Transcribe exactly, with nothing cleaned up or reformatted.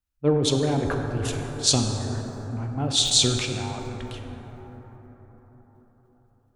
There was a radical defect somewhere, and I must search it out.